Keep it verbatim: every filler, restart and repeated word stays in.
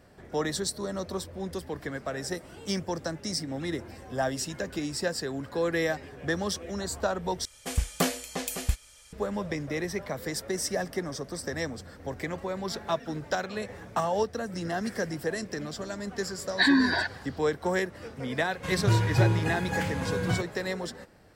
Por eso estuve en otros puntos, porque me parece importantísimo. Mire, la visita que hice a Seúl, Corea, vemos un Starbucks. Podemos vender ese café especial que nosotros tenemos. ¿Por qué no podemos apuntarle a otras dinámicas diferentes? No solamente es Estados Unidos, y poder coger, mirar esos, esas dinámicas que nosotros hoy tenemos.